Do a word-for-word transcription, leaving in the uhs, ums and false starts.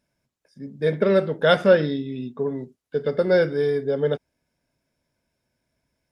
Si te entran a tu casa y con, te tratan de, de, de amenazar.